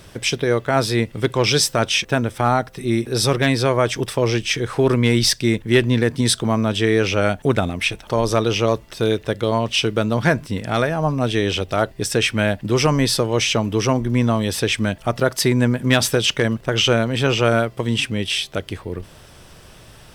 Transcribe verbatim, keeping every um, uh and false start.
przy tej okazji wykorzystać ten fakt i zorganizować, utworzyć chór miejski w Wiedni-Letnisku. Mam nadzieję, że uda nam się to. To zależy od tego, czy będą chętni, ale ja mam nadzieję, że tak. Jesteśmy dużą miejscowością, dużą gminą, jesteśmy atrakcyjnym miasteczkiem, także myślę, że powinniśmy mieć taki chór.